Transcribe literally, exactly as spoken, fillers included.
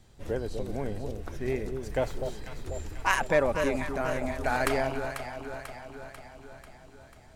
Ustedes son muy sí, escasos. Ah, pero aquí en esta, en esta área